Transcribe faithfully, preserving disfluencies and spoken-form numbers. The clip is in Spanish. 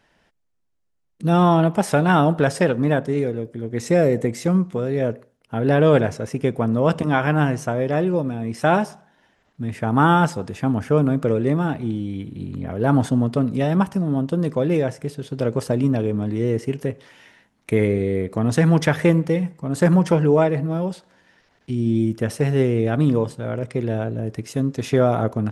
No, no pasa nada, un placer. Mira, te digo, lo, que- lo que sea de detección podría hablar horas, así que cuando vos tengas ganas de saber algo, me avisás, me llamás o te llamo yo, no hay problema, y, y hablamos un montón. Y además tengo un montón de colegas, que eso es otra cosa linda que me olvidé de decirte, que conoces mucha gente, conoces muchos lugares nuevos y te haces de amigos. La verdad es que la, la detección te lleva a conocer